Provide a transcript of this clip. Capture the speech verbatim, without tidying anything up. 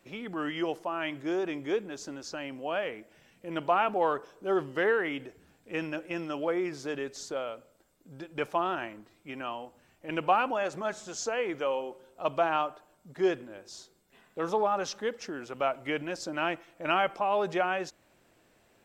Hebrew, you'll find good and goodness in the same way. In the Bible, they're varied in the, in the ways that it's uh, d- defined, you know. And the Bible has much to say, though, about goodness. There's a lot of scriptures about goodness, and I and I apologize